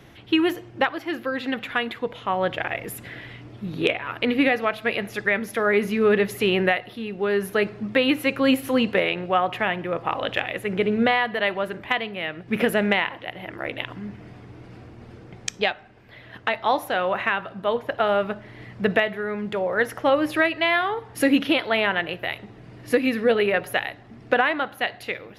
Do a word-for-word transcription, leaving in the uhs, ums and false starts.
He was, that was his version of trying to apologize. Yeah, and if you guys watched my Instagram stories, you would have seen that he was like basically sleeping while trying to apologize and getting mad that I wasn't petting him because I'm mad at him right now. Yep. I also have both of the bedroom doors closed right now, so he can't lay on anything. So he's really upset, but I'm upset too.